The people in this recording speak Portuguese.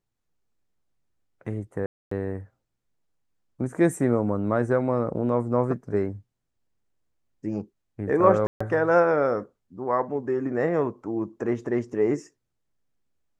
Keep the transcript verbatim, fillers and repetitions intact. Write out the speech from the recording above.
Eita, é... Me esqueci, meu mano, mas é uma um nove nove três. Sim. Eu Então gosto é daquela do álbum dele, né? O, o trezentos e trinta e três.